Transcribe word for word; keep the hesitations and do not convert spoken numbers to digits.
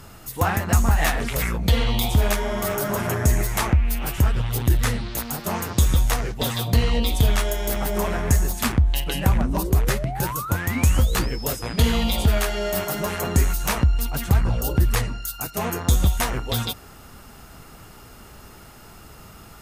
Flying out my ass was a minter. It was the biggest part. I tried to hold it in. I thought it was a fart. It was a minter. I thought I had it too, but now I lost my baby because of a piece of food. It was a minter. I lost my baby's heart. I tried to hold it in. I thought it was a fart. It was a